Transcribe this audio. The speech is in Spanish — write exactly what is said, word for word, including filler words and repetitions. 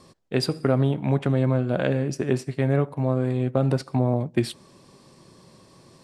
Eso, pero a mí mucho me llama la- ese, ese género como de bandas como de